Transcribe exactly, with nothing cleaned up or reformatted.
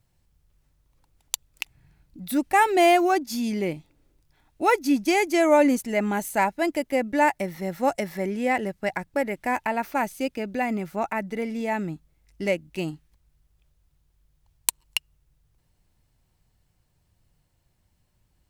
Du ka mee wodzii le? Wodzi J J Rawlings le Martsa ƒe ŋkeke blaeve-vɔ-evelia le ƒe akpe ɖeka alafa asieke blaene-vɔ-adrelia me le Gen.